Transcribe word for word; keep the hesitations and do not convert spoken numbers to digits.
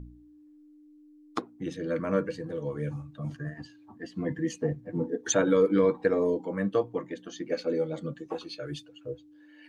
Y es el hermano del presidente del gobierno. Entonces, es muy triste. Es muy, o sea, lo, lo, te lo comento porque esto sí que ha salido en las noticias y se ha visto, ¿sabes?